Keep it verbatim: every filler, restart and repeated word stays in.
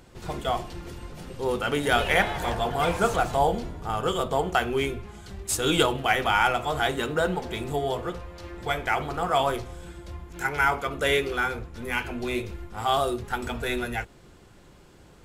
Không cho. Ừ, tại bây giờ ép cầu thủ mới rất là tốn, à, rất là tốn tài nguyên. Sử dụng bậy bạ là có thể dẫn đến một trận thua rất quan trọng. Mình nói rồi, thằng nào cầm tiền là nhà cầm quyền, à, thằng cầm tiền là nhà